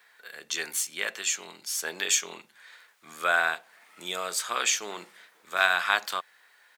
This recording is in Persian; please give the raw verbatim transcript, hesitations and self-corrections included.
جنسیتشون، سنشون و نیازهاشون و حتی